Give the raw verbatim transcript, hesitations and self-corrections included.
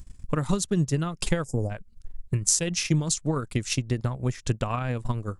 But her husband did not care for that, and said she must work if she did not wish to die of hunger.